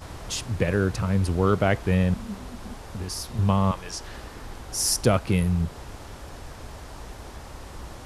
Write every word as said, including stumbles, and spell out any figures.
better times were back then. This mom is stuck in